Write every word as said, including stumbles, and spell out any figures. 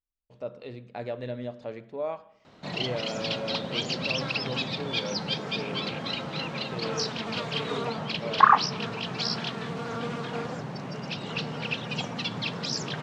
pour t'att- à garder la meilleure trajectoire et, euh, et- et faire ce genre de choses. Ouais. Donc c'est c'est- c'est assez rigolo. Ouais.